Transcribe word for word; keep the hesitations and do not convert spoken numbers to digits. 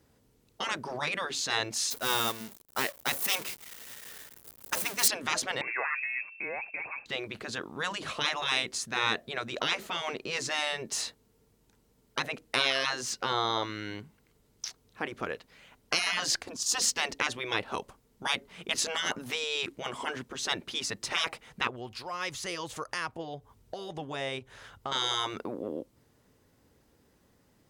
on a greater sense, um, I, I think I think this investment is interesting because it really highlights that, you know, the iPhone isn't, I think, as, um, how do you put it, as consistent as we might hope. Right? It's not the one hundred percent piece of tech that will drive sales for Apple all the way. Um,